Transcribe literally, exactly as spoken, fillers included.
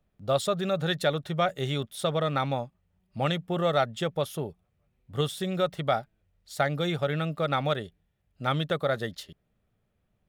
ଦଶ ଦିନ ଧରି ଚାଲୁଥିବା ଏହି ଉତ୍ସବର ନାମ ମଣିପୁରର ରାଜ୍ୟ ପଶୁ ଭ୍ରୂଶିଙ୍ଗ ଥିବା ସାଙ୍ଗଇ ହରିଣଙ୍କ ନାମରେ ନାମିତ କରାଯାଇଛି ।